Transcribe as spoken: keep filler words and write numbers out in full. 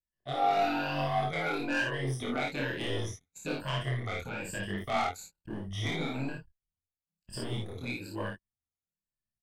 Uh, Barry Matters director is still contracted by twentieth Century Fox through June, so he can complete his work.